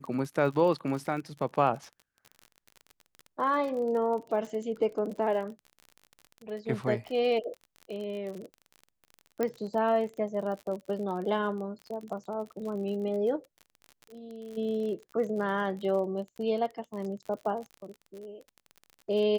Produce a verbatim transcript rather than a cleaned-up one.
¿Cómo estás vos? ¿Cómo están tus papás? Ay, no, parce, si te contara. ¿Qué Resulta fue? que, eh, pues tú sabes que hace rato pues no hablamos, ya han pasado como año y medio. Y pues nada, yo me fui de la casa de mis papás porque